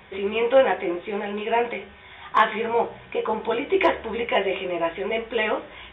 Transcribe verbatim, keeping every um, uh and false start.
Seguimiento en atención al migrante. Afirmó que con políticas públicas de generación de empleos